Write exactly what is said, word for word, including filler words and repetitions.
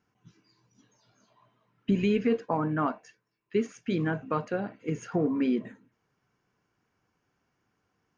Believe it or not, this peanut butter is homemade.